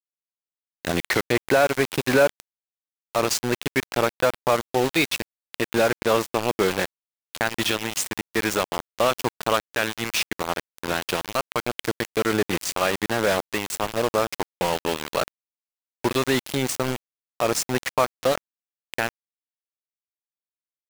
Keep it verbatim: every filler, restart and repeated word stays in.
Yani köpekler ve kediler arasındaki bir karakter farkı olduğu için kediler biraz daha böyle kendi canı istedikleri zaman daha çok karakterliymiş gibi hareket eden canlılar. Fakat köpekler öyle değil. Sahibine veyahut da insanlara daha çok bağlı oluyorlar. Burada da iki insanın arasındaki fark da